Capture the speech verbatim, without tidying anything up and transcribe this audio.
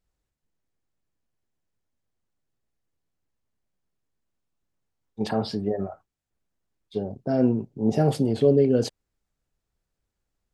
挺长时间了。是，但你像是你说那个